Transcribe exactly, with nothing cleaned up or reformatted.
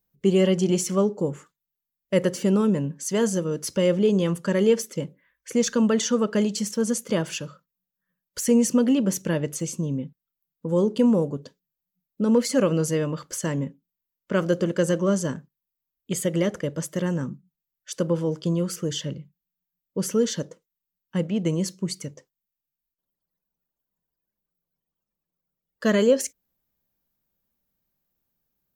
переродились в волков. Этот феномен связывают с появлением в королевстве слишком большого количества застрявших. Псы не смогли бы справиться с ними. Волки могут. Но мы все равно зовем их псами. Правда, только за глаза. И с оглядкой по сторонам, чтобы волки не услышали. Услышат, обиды не спустят. Королевский